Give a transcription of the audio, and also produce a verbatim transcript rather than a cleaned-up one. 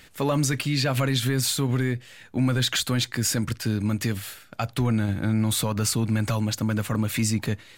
Falámos aqui já várias vezes sobre uma das questões que sempre te manteve à tona, não só da saúde mental, mas também da forma física,